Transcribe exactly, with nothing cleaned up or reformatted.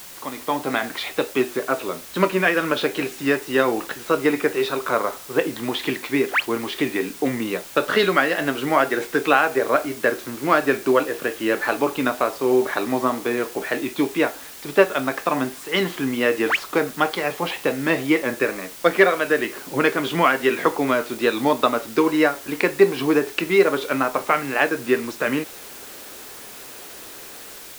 كونيكطون انت ما عندكش حتى بيسي اصلا. ثم كاين ايضا المشاكل السياسيه والاقتصاديه اللي كتعيشها القاره، زائد المشكل الكبير هو المشكل ديال الاميه. فتخيلوا معايا ان مجموعه ديال الاستطلاعات ديال الراي دارت في مجموعه ديال الدول الافريقيه بحال بوركينا فاسو، بحال موزمبيق، وبحال اثيوبيا، ثبتت ان اكثر من تسعين بالمئة ديال السكان ما كيعرفوش حتى ما هي الانترنت. ولكن رغم ذلك هناك مجموعه ديال الحكومات وديال المنظمات الدوليه اللي كدير مجهودات كبيره باش انها ترفع من العدد ديال المستعملين